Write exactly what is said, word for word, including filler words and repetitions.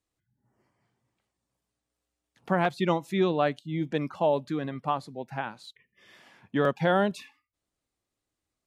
Perhaps you don't feel like you've been called to an impossible task. You're a parent.